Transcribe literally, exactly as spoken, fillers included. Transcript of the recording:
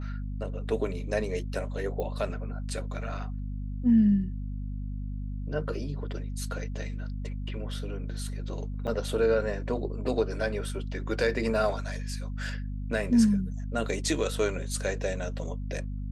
なんかどこに何が行ったのかよくわかんなくなっちゃうから、うん、なんかいいことに使いたいなって気もするんですけど、まだそれがね、どこ、どこで何をするっていう具体的な案はないですよ。ないんですけどね、うん、なんか一部はそういうのに使いたいなと思って。